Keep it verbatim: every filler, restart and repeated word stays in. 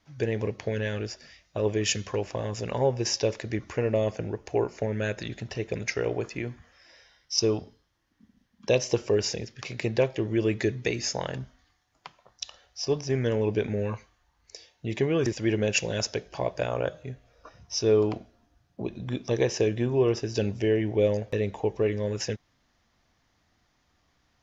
been able to point out is elevation profiles, and all of this stuff could be printed off in report format that you can take on the trail with you. So that's the first thing, is we can conduct a really good baseline. So let's zoom in a little bit more. You can really see the three-dimensional aspect pop out at you. So like I said, Google Earth has done very well at incorporating all this information.